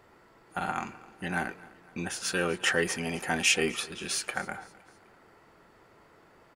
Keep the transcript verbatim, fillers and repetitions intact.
Um, you're not necessarily tracing any kind of shapes. It's just kind of